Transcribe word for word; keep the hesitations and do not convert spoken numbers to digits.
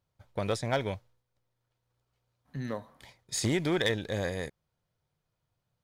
cuando hacen algo. No. Sí, dude, el, eh,